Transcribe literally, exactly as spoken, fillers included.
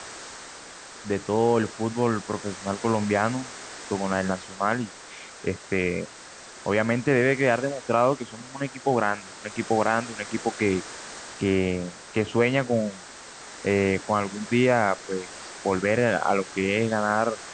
de todo el fútbol profesional colombiano, como la del Nacional. Y este, obviamente debe quedar demostrado que somos un equipo grande, un equipo grande, un equipo que, que, que sueña con, eh, con algún día pues volver a a lo que es ganar